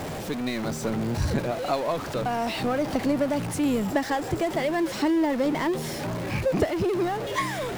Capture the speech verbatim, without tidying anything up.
ألف جنيه مثلا او اكتر. حوار التكلفه ده كتير، دخلت كده تقريبا في حوالي أربعين ألف تقريبا.